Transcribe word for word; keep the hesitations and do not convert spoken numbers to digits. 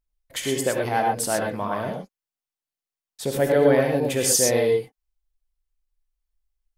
textures that we have inside of Maya. So if I go in and just say